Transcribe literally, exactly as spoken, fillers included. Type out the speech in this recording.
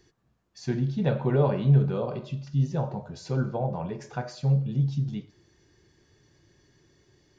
Ce liquide incolore et inodore est utilisé en tant que solvant dans l'extraction liquide-liquide.